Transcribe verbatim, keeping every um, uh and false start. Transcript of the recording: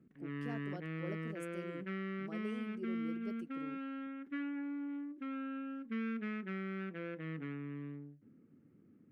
ಕುಖ್ಯಾತವಾದ ಕೊಳಕು ರಸ್ತೆಲಿ ಮನೆ ಇಲ್ದಿರೋ ನಿರ್ಗತಿಕರು,